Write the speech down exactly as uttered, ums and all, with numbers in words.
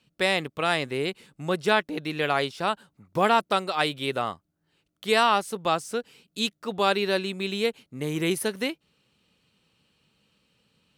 भैन-भ्राएं दे मझाटे दी लड़ाई शा बड़ा तंग आई गेदा आं। क्या अस बस्स इक बारी रली-मिलियै नेईं रेही सकदे?